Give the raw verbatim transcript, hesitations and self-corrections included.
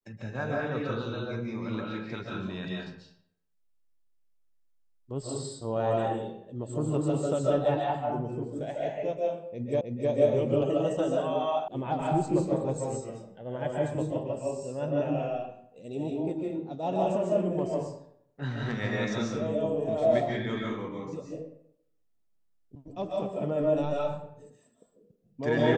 انت هتعمل ايه لو طلع لك جني وقال لك ليك ثلاث امنيات؟ بص، هو يعني المفروض لو سألت السؤال ده لأي حد المفروض في أي حتة، الج- الج- الجواب الوحيد مثلا إن هو أبقى معايا فلوس ما بتخلصش، مثلا أبقى معايا فلوس ما بتخلصش مهما. يعني ممكن أبقى أغنى مثلا من إيلون ماسك. يعني يعني دي مثلا أول نقطة. خمسمائة مليار دولار مثلا. دي أكتر كمان، لا. ما هو ما هو